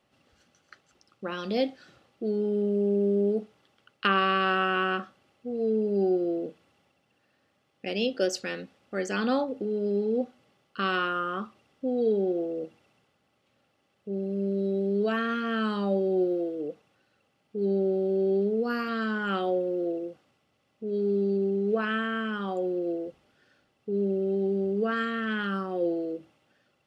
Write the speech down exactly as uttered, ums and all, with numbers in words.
Rounded. Ooh, ah, ooh. Ready? Goes from horizontal. Ooh, ah, ooh. Wow. Wow. Wow. Wow.